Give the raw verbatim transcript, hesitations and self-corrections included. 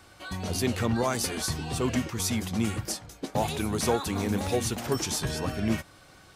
As income rises, so do perceived needs, often resulting in impulsive purchases like a new